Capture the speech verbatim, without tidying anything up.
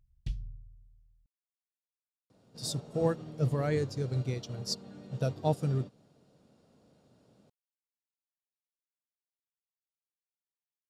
to support a variety of engagements that often require